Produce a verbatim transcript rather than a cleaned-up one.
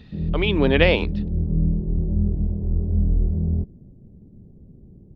I mean when it ain't.